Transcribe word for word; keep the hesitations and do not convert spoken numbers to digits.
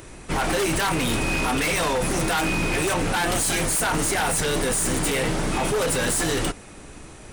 啊，可以让你啊没有负担，不用担心上下车的时间啊，或者是